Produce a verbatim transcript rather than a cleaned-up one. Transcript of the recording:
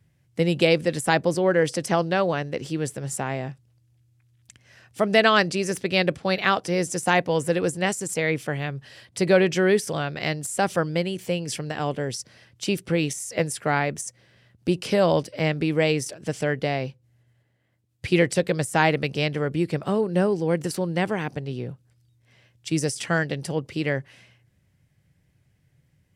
Then he gave the disciples orders to tell no one that he was the Messiah. From then on, Jesus began to point out to his disciples that it was necessary for him to go to Jerusalem and suffer many things from the elders, chief priests, and scribes, be killed, and be raised the third day. Peter took him aside and began to rebuke him. "Oh, no, Lord, this will never happen to you." Jesus turned and told Peter,